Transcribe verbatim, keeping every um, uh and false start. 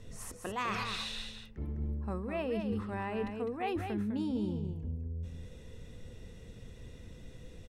Splash! Hooray, he cried, hooray for me!